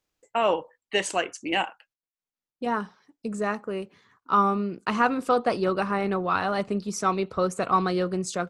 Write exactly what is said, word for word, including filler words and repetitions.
oh, this lights me up. Yeah, exactly. Um, I haven't felt that yoga high in a while. I think you saw me post that all my yoga instructors